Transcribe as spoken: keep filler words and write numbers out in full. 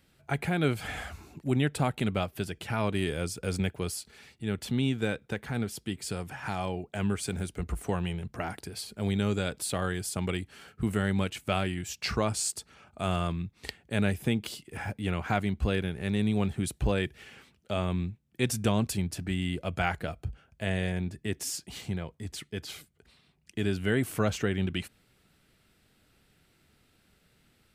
I kind of, when you're talking about physicality, as as Nick was, you know, to me that that kind of speaks of how Emerson has been performing in practice, and we know that Sarri is somebody who very much values trust, um, and I think, you know, having played and, and anyone who's played, um, it's daunting to be a backup, and it's you know it's it's it is very frustrating to be